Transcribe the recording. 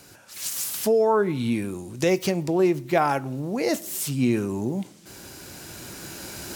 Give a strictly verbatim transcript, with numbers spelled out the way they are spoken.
for you. They can believe God with you